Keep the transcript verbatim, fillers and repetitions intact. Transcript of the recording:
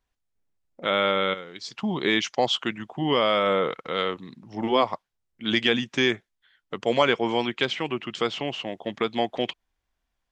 Euh, c'est tout. Et je pense que du coup, euh, euh, vouloir l'égalité, euh, pour moi, les revendications de toute façon sont complètement contre